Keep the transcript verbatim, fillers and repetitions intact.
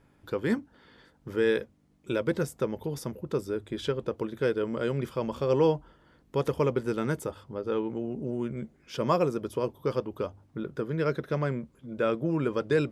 קווים, ולאבד את המקור הסמכות הזה, כי ישר את הפוליטיקאית, היום, היום נבחר, מחר לא, פה אתה יכול לאבד את זה לנצח, והוא הוא, הוא שמר על זה בצורה כל כך אדוקה. תבין לי רק עד כמה הם דאגו לבדל